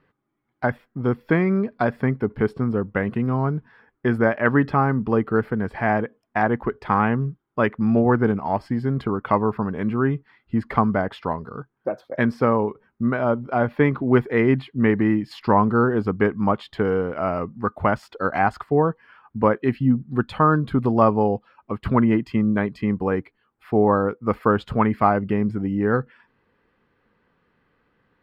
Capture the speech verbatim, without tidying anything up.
I the thing I think the Pistons are banking on is that every time Blake Griffin has had adequate time, like more than an offseason to recover from an injury, he's come back stronger. That's fair. And so uh, I think with age, maybe stronger is a bit much to uh, request or ask for. But if you return to the level of twenty eighteen nineteen Blake for the first twenty-five games of the year,